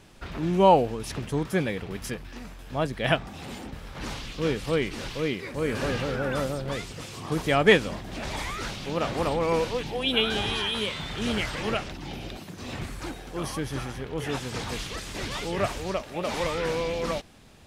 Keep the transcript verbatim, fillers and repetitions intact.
うわお、しかも超強いんだけどこいつ。マジかよ。ほいほいほいほいほいほいほいほいほいほい。こいつやべえぞ。ほらほらほら、おお、いいねいいねいいねいいね、ほら。おしよしよしよしよしよしよしよし。ほらほらほらほらほらほら。